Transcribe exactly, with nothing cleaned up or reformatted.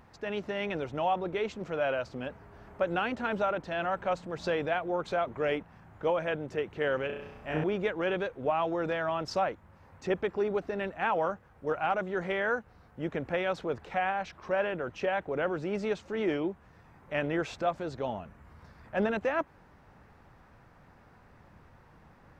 anything, and there's no obligation for that estimate. But nine times out of ten, our customers say that works out great, go ahead and take care of it, and we get rid of it while we're there on site. Typically within an hour, we're out of your hair. You can pay us with cash, credit, or check, whatever's easiest for you, and your stuff is gone. And then at that